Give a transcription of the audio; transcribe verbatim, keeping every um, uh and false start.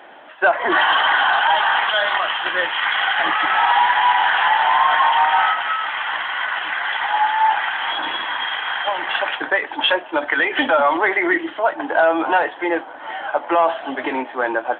So, thank you very much for this. Thank you. Oh, I'm shocked a bit from shaking like a leaf, so I'm really, really frightened. Um, no, it's been a, a blast from beginning to end. I've had